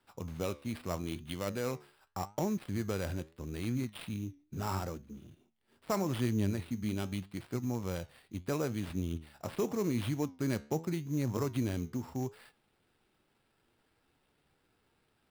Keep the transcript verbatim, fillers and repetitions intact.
od velkých slavných divadel a on si vybere hned to největší, národní. Samozřejmě nechybí nabídky filmové i televizní a soukromý život plyne poklidně v rodinném duchu